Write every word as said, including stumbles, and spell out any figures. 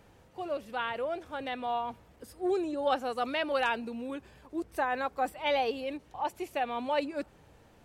Kolozsváron, hanem az Unió, azaz a Memorandum utcának az elején, azt hiszem a mai öt